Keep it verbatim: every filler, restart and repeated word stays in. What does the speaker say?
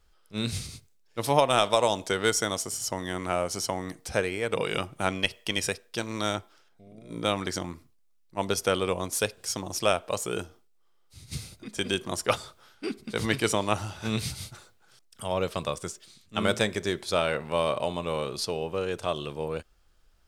Mm. De får ha den här Varan-T V senaste säsongen, här säsong tre då ju. Den här näcken i säcken där de liksom, man beställer då en säck som man släpas i till dit man ska. Det är mycket sådana. Mm. Ja, det är fantastiskt. Mm. Ja, men jag tänker typ så här, vad, om man då sover i ett halvår